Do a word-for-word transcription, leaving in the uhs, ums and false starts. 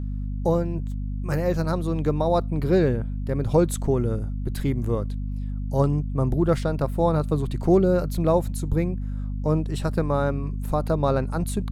Und meine Eltern haben so einen gemauerten Grill, der mit Holzkohle betrieben wird. Und mein Bruder stand davor und hat versucht, die Kohle zum Laufen zu bringen. Und ich hatte meinem Vater mal ein Anzünd